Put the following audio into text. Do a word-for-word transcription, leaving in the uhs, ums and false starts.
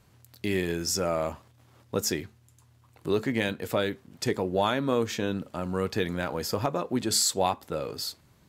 is, uh, let's see, if we look again, if I take a Y motion, I'm rotating that way. So how about we just swap those?